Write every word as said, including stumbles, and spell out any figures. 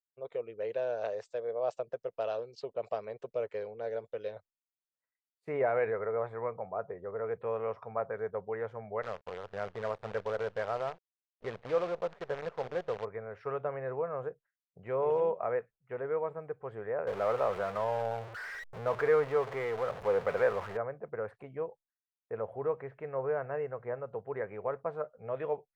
que Oliveira este, ve bastante preparado en su campamento para que dé una gran pelea. Sí, a ver, yo creo que va a ser buen combate. Yo creo que todos los combates de Topuria son buenos, porque al final tiene bastante poder de pegada. Y el tío lo que pasa es que también es completo, porque en el suelo también es bueno, no sé. Yo, a ver, yo le veo bastantes posibilidades, la verdad. O sea, no, no creo yo que, bueno, puede perder, lógicamente, pero es que yo te lo juro que es que no veo a nadie noqueando a Topuria, que igual pasa, no digo